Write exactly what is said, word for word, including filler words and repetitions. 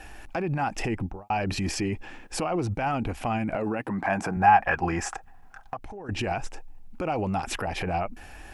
I did not take bribes, you see, so I was bound to find a recompense in that at least. A poor jest, but I will not scratch it out.